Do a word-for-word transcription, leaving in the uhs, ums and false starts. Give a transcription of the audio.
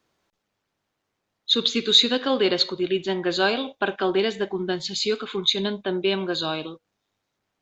Substitució de calderes que utilitzen gasoil per calderes de condensació que funcionen també amb gasoil.